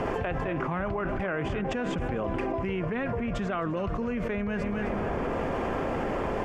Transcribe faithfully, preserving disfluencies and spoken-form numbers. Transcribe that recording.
at Incarnate Word Parish in Chesterfield. The event features our locally famous